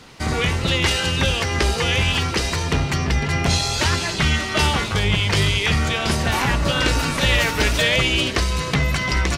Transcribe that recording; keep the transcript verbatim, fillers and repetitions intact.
Quickly look away. Like a newborn baby, it just happens every day.